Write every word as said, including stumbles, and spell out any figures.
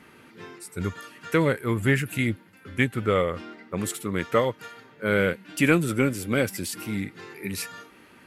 Entendeu? Então eu vejo que dentro da, da música instrumental, é, tirando os grandes mestres que eles